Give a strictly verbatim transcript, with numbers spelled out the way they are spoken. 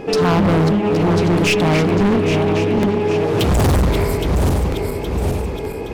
Tage gestalten.